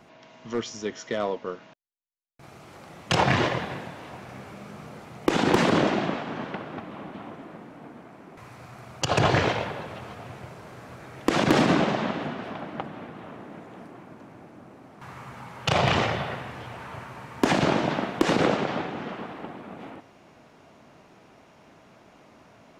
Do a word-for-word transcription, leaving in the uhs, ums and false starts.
versus Excalibur.